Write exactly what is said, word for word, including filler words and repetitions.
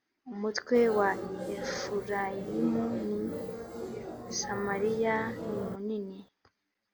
umutwe wa Efurayimu ni Samariya nimunini